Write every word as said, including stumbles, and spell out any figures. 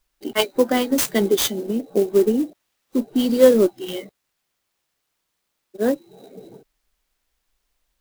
हाइपोकाइनस condition में ovary superior होती है, अगर